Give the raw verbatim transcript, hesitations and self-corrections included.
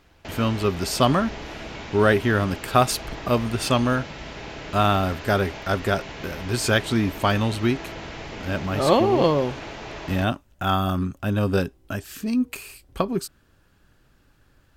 films of the summer. We're right here on the cusp of the summer. Uh, I've got a, I've got, uh, this is actually finals week at my school. Oh. Yeah. Um, I know that I think public